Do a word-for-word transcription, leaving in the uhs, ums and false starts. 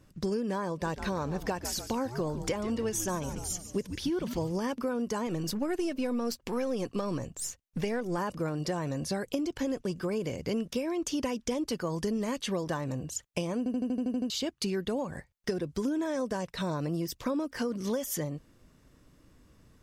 Blue Nile dot com have got sparkle down to a science with beautiful lab-grown diamonds worthy of your most brilliant moments. Their lab-grown diamonds are independently graded and guaranteed identical to natural diamonds and shipped to your door. Go to Blue Nile dot com and use promo code LISTEN.